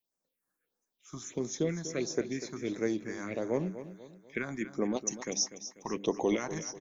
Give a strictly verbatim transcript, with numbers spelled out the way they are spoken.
Sus funciones al servicio del rey de Aragón eran diplomáticas, protocolares